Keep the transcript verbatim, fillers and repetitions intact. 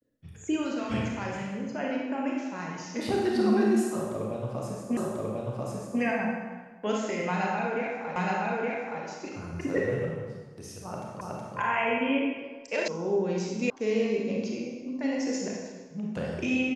Se os homens fazem isso, a gente também faz. Deixa deixa ela faz isso não, pelo menos não faça isso não, pelo menos não faça isso não. Não, você, mas a maioria faz, mas a maioria faz. Ah, não sabia não. Desse lado, do lado. Aí, eu sou hoje, porque a gente não tem necessidade. Não tem. E